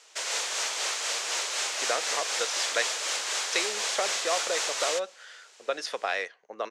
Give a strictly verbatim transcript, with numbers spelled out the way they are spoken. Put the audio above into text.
Gedanken habe, dass es vielleicht zehn, zwanzig Jahre vielleicht noch dauert und dann ist vorbei. Und dann